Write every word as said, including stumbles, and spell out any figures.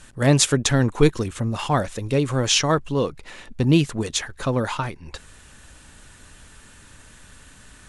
Ransford turned quickly from the hearth and gave her a sharp look, beneath which her color heightened.